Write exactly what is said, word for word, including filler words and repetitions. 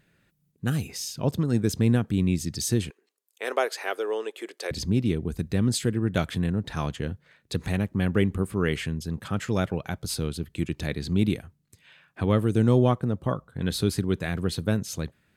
Nice. Ultimately, this may not be an easy decision. Antibiotics have their role in acute otitis media with a demonstrated reduction in otalgia, tympanic membrane perforations, and contralateral episodes of acute otitis media. However, they're no walk in the park and associated with adverse events like